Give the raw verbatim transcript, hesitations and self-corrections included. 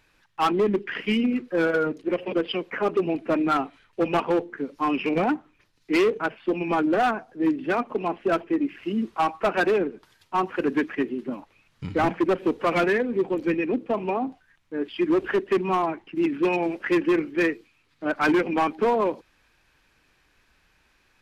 a amené le prix euh, de la Fondation Crado Montana au Maroc en juin. Et à ce moment-là, les gens commençaient à faire ici un parallèle entre les deux présidents. Mmh. Et en faisant ce parallèle, ils revenaient notamment euh, sur le traitement qu'ils ont réservé euh, à leur mentor,